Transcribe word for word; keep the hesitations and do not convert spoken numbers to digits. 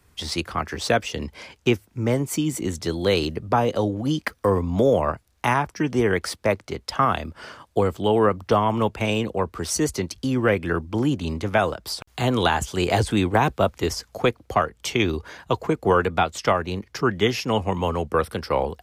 emergency contraception if menses is delayed by a week or more after their expected time, or if lower abdominal pain or persistent irregular bleeding develops. And lastly, as we wrap up this quick part two, a quick word about starting traditional hormonal birth control